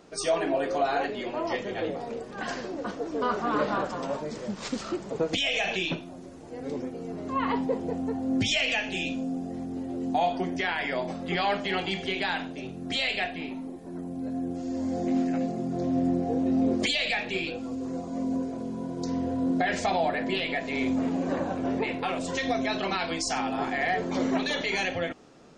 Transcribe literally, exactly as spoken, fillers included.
Azione molecolare di un oggetto inanimato. Piegati! Piegati! Oh cucchiaio, ti ordino di piegarti. Piegati! Piegati! Per favore, piegati. Allora, se c'è qualche altro mago in sala, eh, non deve piegare pure lui.